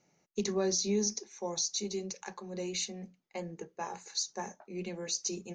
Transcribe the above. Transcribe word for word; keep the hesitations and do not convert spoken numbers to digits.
It was used for student accommodation and the Bath Spa University in